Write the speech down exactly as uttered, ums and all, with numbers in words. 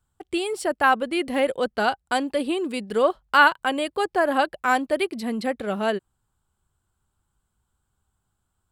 तीन शताब्दी धरि ओतय अन्तहीन विद्रोह आ अनेको तरहक आन्तरिक झंझट रहल।